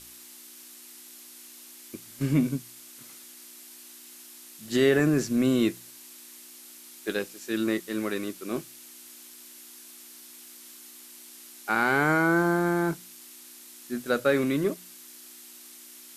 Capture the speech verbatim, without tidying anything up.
Jaren Smith. Espera, este es el, ne- el morenito, ¿no? Ah, ¿se trata de un niño?